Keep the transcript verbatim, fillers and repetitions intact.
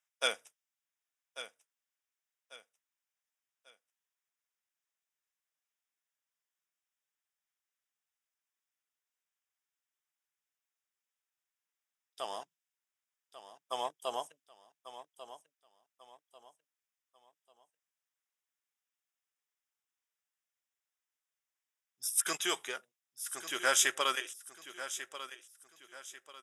Evet. Evet. Evet. Evet. Tamam. Tamam. Tamam. Tamam. Tamam. Tamam. Tamam. Tamam. Tamam. Tamam. Tamam. Tamam. Sıkıntı yok ya. Sıkıntı yok. Her şey para değil. Sıkıntı yok. Her şey para değil. Sıkıntı yok. Her şey para